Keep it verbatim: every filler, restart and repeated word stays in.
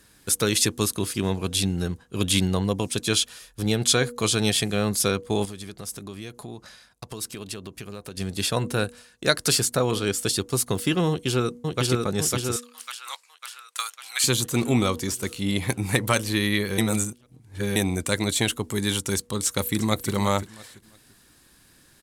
staliście polską firmą rodzinnym, rodzinną, no bo przecież w Niemczech korzenie sięgające połowy dziewiętnastego wieku, a polski oddział dopiero lata dziewięćdziesiąte. Jak to się stało, że jesteście polską firmą i że no, właśnie pan jest sukces? Myślę, że ten umlaut jest taki najbardziej imienny, tak? No ciężko powiedzieć, że to jest polska firma, która ma